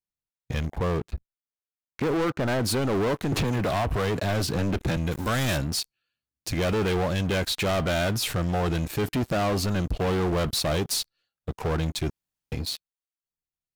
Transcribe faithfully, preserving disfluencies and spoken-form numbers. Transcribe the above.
End quote. Gitwork and Adzuna will continue to operate as independent brands. Together, they will index job ads from more than fifty thousand employer websites, according to the companies.